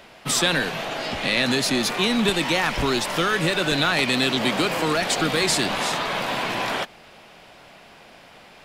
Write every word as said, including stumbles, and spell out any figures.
Center. And this is into the gap for his third hit of the night, and it'll be good for extra bases.